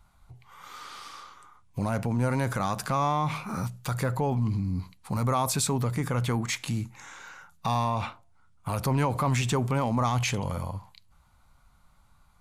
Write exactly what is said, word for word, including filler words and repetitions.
Ona je poměrně krátká, tak jako funebráci jsou taky kraťoučký. A, ale to mě okamžitě úplně omráčilo. Jo.